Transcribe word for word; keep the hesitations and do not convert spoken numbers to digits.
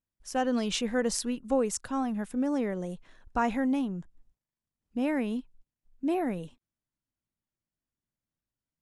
Suddenly she heard a sweet voice calling her familiarly by her name. "Mary, Mary!"